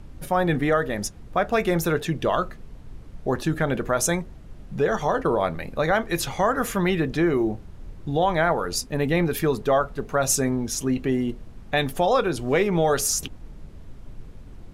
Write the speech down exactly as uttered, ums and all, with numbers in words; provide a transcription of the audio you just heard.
I find in V R games, if I play games that are too dark or too kind of depressing, they're harder on me. Like, I'm, it's harder for me to do long hours in a game that feels dark, depressing, sleepy, and Fallout is way more